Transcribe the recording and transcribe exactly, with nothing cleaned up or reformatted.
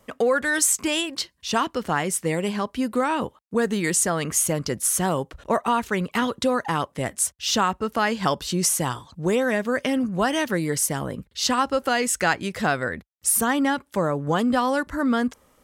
order stage? Shopify's there to help you grow. Whether you're selling scented soap or offering outdoor outfits, Shopify helps you sell. Wherever and whatever you're selling, Shopify's got you covered. Sign up for a one dollar per month